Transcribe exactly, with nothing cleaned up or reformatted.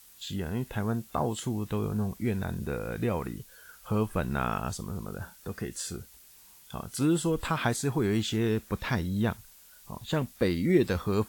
鸡啊，因为台湾到处都有那种越南的料理，河粉啊什么什么的都可以吃。好，只是说它还是会有一些不太一样。好，像北越的河